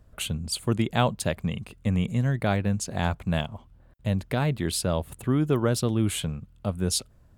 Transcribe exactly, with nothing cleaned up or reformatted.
instructions for the out technique in the Inner Guidance app now, and guide yourself through the resolution of this